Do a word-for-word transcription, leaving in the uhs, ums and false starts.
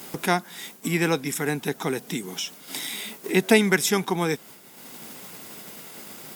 y de los diferentes colectivos. Esta inversión, como decía,